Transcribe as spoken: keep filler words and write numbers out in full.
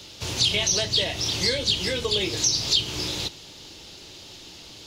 Can't let that. You're, you're the leader.